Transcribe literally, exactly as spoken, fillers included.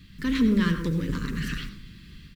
ก็ทำงานตรงเวลานะคะ